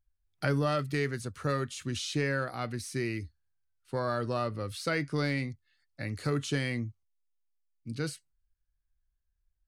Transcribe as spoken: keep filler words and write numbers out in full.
I love David's approach. We share, obviously, for our love of cycling and coaching and just